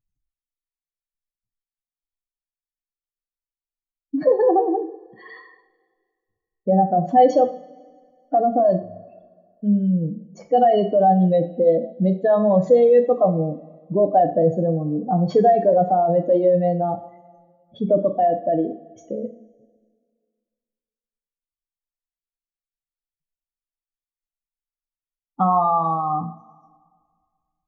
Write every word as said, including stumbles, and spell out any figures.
いや、なんか最初からさ、うん、力入れとるアニメって、めっちゃもう声優とかも豪華やったりするもんね。あの主題歌がさ、めっちゃ有名な人とかやったりして。ああ、